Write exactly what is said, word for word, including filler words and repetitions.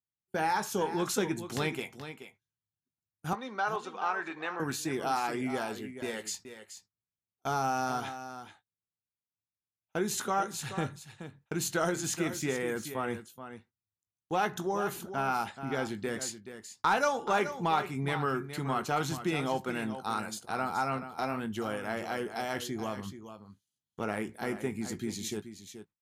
fast, so it looks like it's blinking. Blinking. How many medals of honor did Nimmer receive? Ah, you guys are dicks. Uh, how do stars? How do stars escape C A A? That's funny. That's funny. Black Dwarf. Ah, you guys are dicks. I don't like mocking Nimmer too much. I was just being open and honest. I don't. I don't. I don't enjoy it. I. I, I actually love him. But I. I think he's a piece of shit.